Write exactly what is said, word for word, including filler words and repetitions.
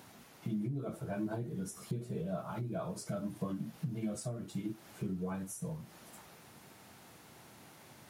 In jüngerer Vergangenheit illustrierte er einige Ausgaben von "The Authority" für Wildstorm.